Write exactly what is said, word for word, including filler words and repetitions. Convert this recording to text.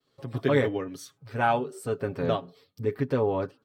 The puterile okay. de Worms. Vreau să te întreb, da. de câte ori